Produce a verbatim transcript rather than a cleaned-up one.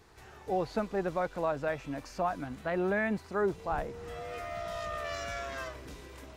or simply the vocalization, excitement. They learn through play.